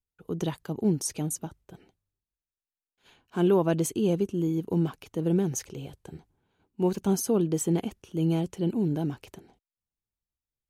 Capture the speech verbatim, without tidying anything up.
och drack av ondskans vatten. Han lovades evigt liv och makt över mänskligheten, mot att han sålde sina ättlingar till den onda makten.